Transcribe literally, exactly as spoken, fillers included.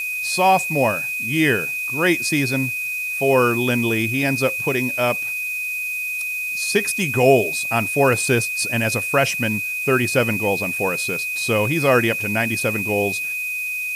Sophomore year, great season for Lindley. He ends up putting up sixty goals on four assists, and as a freshman, thirty-seven goals on four assists. So he's already up to ninety-seven goals.